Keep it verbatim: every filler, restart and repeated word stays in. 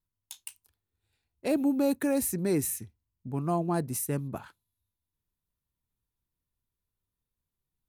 Emume ekeresimesi bụ n'ọnwa Disemba.